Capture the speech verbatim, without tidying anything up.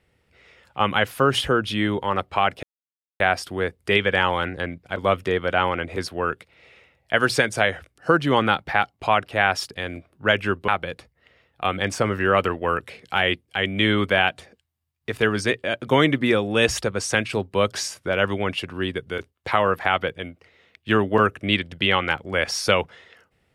Um, I first heard you on a podcast with David Allen, and I love David Allen and his work. Ever since I heard you on that pa- podcast and read your book, Habit, um, and some of your other work, I, I knew that if there was a, going to be a list of essential books that everyone should read, that The Power of Habit and your work needed to be on that list. So